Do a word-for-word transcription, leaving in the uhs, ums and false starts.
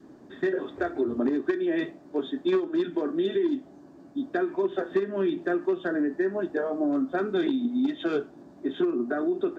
cero obstáculos. María Eugenia es positivo mil por mil y, y tal cosa hacemos y tal cosa le metemos y ya vamos avanzando y, y eso, eso da gusto